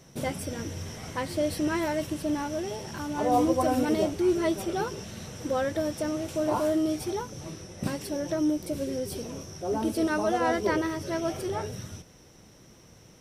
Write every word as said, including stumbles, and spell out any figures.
যাচ্ছিলাম আর সেই সময় আর কিছু না বলে আমার মানে দুই ভাই ছিল, বড়টা হচ্ছে আমাকে কোলে করে নিয়েছিল আর ছোটটা মুখ চেপে ধরেছিল, কিছু না বলে আরো টানা হাসরা করছিল।